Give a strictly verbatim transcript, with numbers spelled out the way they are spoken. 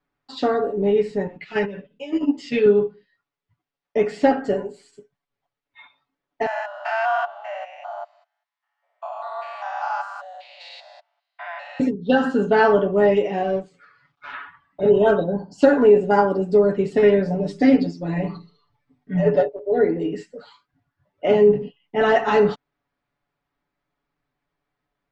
Charlotte Mason kind of into acceptance as just as valid a way as any other, certainly as valid as Dorothy Sayers and the Stage's way, mm-hmm. at the very least. And and I, I'm